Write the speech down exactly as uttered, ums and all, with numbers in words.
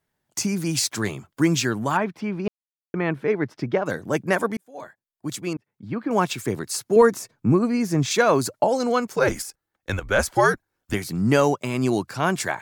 T V Stream brings your live T V on-demand favorites together like never before, which means you can watch your favorite sports, movies, and shows all in one place. And the best part? There's no annual contract.